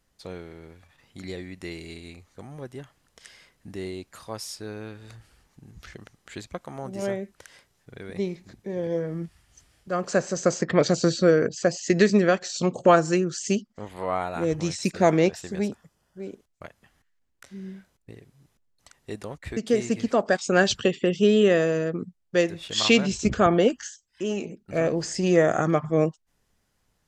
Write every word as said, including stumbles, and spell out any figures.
Euh, il y a eu des, comment on va dire, des cross, euh, je, je sais pas comment on dit ça. Ouais. Oui, oui. Des, euh, donc, ça, ça, ça, c'est comment, ça, ça, ça, ça- c'est deux univers qui se sont croisés aussi. Voilà, Le ouais, D C c'est ouais, Comics, c'est bien ça. oui. Oui. Ouais. Mm. Et, et donc, euh, C'est que- c'est qui, qui ton personnage préféré euh, de ben, chez chez Marvel? D C Comics et euh, Mhm. aussi euh, à Marvel?